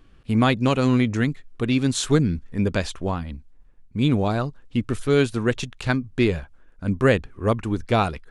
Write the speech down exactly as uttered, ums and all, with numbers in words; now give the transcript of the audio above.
He might not only drink, but even swim in the best wine. Meanwhile, he prefers the wretched camp beer and bread rubbed with garlic